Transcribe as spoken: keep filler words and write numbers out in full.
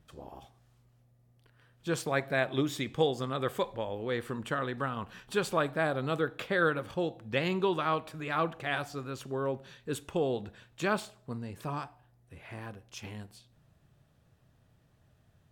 wall. Just like that, Lucy pulls another football away from Charlie Brown. Just like that, another carrot of hope dangled out to the outcasts of this world is pulled just when they thought they had a chance.